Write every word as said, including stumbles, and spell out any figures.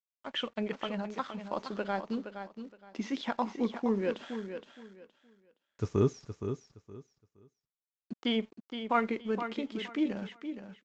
schon angefangen hat, Sachen vorzubereiten, die sicher auch cool wird. Das ist, das ist, das ist, das ist. Die, die Folge über die Kinky-Spiele.